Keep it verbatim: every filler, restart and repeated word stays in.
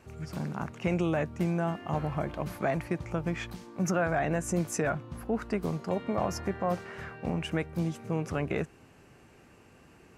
So eine Art Candlelight-Dinner, aber halt auf weinviertlerisch. Unsere Weine sind sehr fruchtig und trocken ausgebaut und schmecken nicht nur unseren Gästen.